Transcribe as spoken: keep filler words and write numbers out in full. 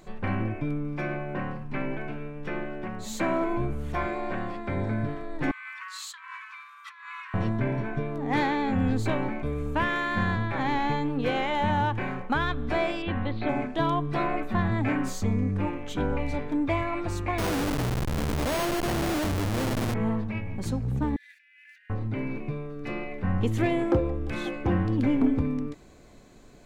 So fine, and so fine, yeah. My baby's so doggone fine, send cold chills up and down the spine. Yeah, so fine, he thrills me.